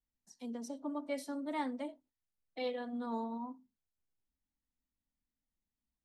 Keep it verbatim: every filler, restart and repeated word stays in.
Entonces como que son grandes, pero no.